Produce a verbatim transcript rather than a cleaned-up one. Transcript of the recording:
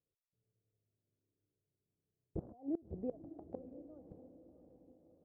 Салют, Сбер, спокойной ночи.